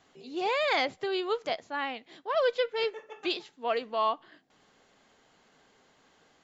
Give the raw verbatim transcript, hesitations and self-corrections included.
Yes, to remove that sign. Why would you play beach volleyball